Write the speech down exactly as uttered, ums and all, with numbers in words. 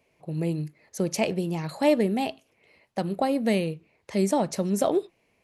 của mình rồi chạy về nhà khoe với mẹ. Tấm quay về, thấy giỏ trống rỗng.